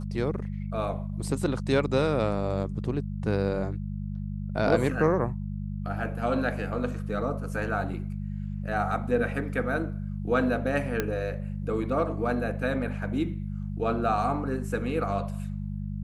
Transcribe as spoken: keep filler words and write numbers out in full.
الاختيار. اه. مسلسل الاختيار ده آه، بطولة آه، آه، بص، أمير كرارة. هت- هقول لك هقول لك اختيارات هسهل عليك. آه، عبد الرحيم كمال، ولا باهر آه، دويدار، ولا تامر حبيب، ولا عمرو سمير عاطف؟